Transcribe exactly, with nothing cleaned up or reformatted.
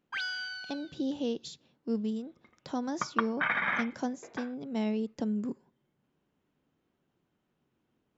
M P H Rubin, Thomas Yeo and Constance Mary Turnbull.